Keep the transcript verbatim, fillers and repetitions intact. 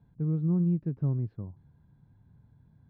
There was no need to tell me so.